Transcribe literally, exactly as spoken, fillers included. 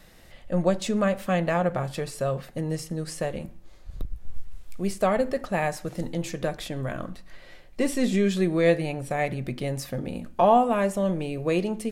and what you might find out about yourself in this new setting. We started the class with an introduction round. This is usually where the anxiety begins for me. All eyes on me, waiting to